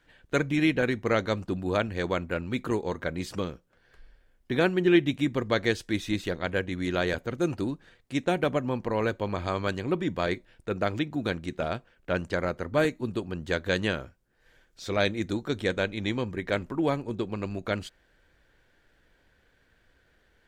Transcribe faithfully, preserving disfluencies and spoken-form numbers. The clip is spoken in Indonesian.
terdiri dari beragam tumbuhan, hewan, dan mikroorganisme. Dengan menyelidiki berbagai spesies yang ada di wilayah tertentu, kita dapat memperoleh pemahaman yang lebih baik tentang lingkungan kita dan cara terbaik untuk menjaganya. Selain itu, kegiatan ini memberikan peluang untuk menemukan